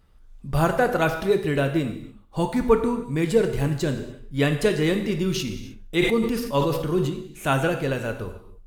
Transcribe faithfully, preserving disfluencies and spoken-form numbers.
भारतात राष्ट्रीय क्रीडा दिन हॉकीपटू मेजर ध्यानचंद यांच्या जयंती दिवशी एकोणतीस ऑगस्ट रोजी साजरा केला जातो.